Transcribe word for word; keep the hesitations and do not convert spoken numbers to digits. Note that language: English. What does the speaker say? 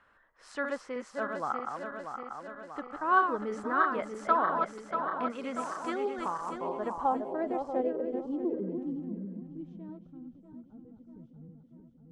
Services of love. The problem is not yet solved, and it is still possible that upon further study of the evil in